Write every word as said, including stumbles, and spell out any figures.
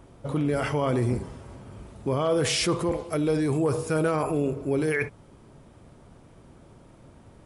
كل أحواله. وهذا الشكر الذي هو الثناء والاعتراف